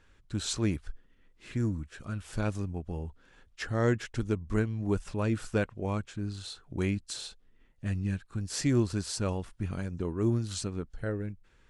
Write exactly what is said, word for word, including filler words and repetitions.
to sleep, huge, unfathomable, charged to the brim with life that watches, waits, and yet conceals itself behind the ruins of the parent